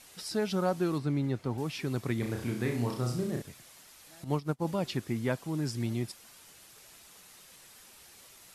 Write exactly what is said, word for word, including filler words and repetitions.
Все ж радує розуміння того, що неприємних людей можна змінити. Можна побачити, як вони змінюють